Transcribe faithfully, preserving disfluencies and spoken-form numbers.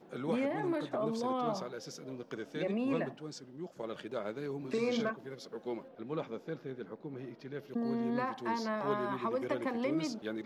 الواحد منهم قدم نفسه للتوانسه على اساس انه ينقذ الثاني، وهم التوانسه اللي يوقفوا على الخداع هذا وهم يشاركوا في نفس الحكومه. الملاحظه الثالثه، هذه الحكومه هي ائتلاف لقوى اليمين في تونس. لا انا حاولت اكلمك يعني